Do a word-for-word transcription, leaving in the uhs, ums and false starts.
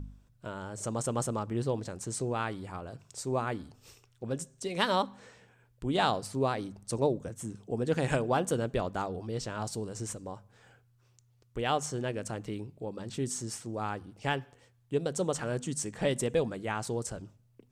呃什么什么什么，比如说我们想吃苏阿姨好了，苏阿姨，我们今天看哦，不要苏阿姨，总共五个字，我们就可以很完整的表达我们也想要说的是什么。不要吃那个餐厅，我们去吃苏阿姨。你看，原本这么长的句子可以直接被我们压缩成